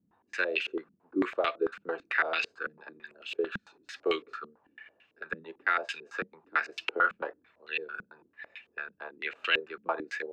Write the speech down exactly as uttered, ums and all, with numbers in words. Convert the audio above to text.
say she goof up this first cast and, and then her fish spooks, and, and then you cast in the second cast, it's perfect. Or, you know, and, and, and your friends, your buddies say, well,